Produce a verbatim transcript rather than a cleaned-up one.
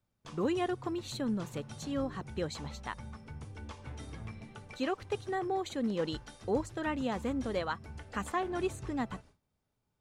ロイヤルコミッションの設置を発表しました。記録的な猛暑によりオーストラリア全土では火災のリスクが高